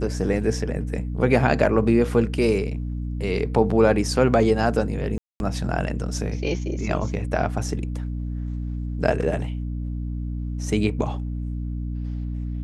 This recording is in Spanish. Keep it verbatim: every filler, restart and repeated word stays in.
Excelente, excelente. Porque ajá, Carlos Vives fue el que eh, popularizó el vallenato a nivel internacional, entonces sí, sí, digamos sí, que sí. Está facilita. Dale, dale. Sigue vos.